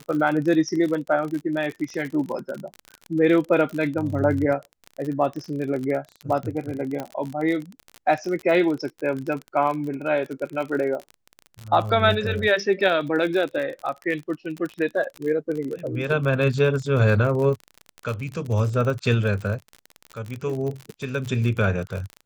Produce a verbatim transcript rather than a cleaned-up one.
पर मैनेजर इसीलिए बन पाया हूँ क्योंकि मैं एफिशिएंट हूँ बहुत ज़्यादा। मेरे ऊपर अपना एकदम भड़क गया, ऐसी बातें सुनने लग गया, बातें करने लग गया। और भाई अब ऐसे में क्या ही बोल सकते हैं, अब जब काम मिल रहा है तो करना पड़ेगा। हाँ आपका वो तो मैनेजर है। भी ऐसे क्या भड़क जाता है, आपके इनपुट्स इनपुट्स लेता है? मेरा तो नहीं लेता मेरा बिल्कुल। मैनेजर जो है ना वो कभी तो बहुत ज्यादा चिल रहता है, कभी तो वो चिल्लम चिल्ली पे आ जाता है।